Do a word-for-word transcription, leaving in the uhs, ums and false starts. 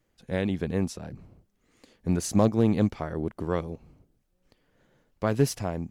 and even inside, and the smuggling empire would grow. By this time,